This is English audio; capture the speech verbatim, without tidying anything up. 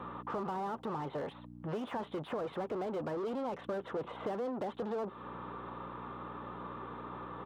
From Bioptimizers, the trusted choice recommended by leading experts with seven best observed